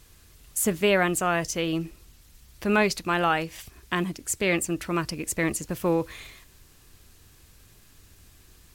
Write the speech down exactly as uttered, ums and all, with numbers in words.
severe anxiety for most of my life and had experienced some traumatic experiences before.